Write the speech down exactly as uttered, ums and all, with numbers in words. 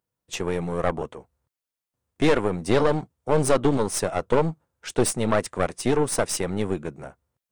работу. Первым делом он задумался о том, что снимать квартиру совсем невыгодно.